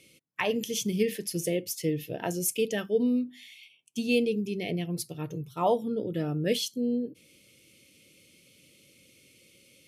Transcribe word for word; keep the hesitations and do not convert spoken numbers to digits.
eigentlich eine Hilfe zur Selbsthilfe. Also es geht darum, diejenigen, die eine Ernährungsberatung brauchen oder möchten,